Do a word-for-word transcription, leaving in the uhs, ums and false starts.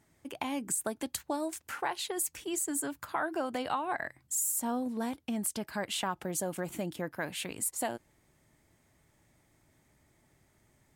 eggs like the twelve precious pieces of cargo they are. So let Instacart shoppers overthink your groceries. So